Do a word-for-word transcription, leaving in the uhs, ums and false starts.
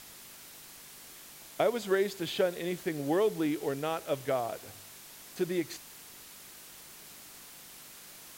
I was raised to shun anything worldly or not of God. To the extent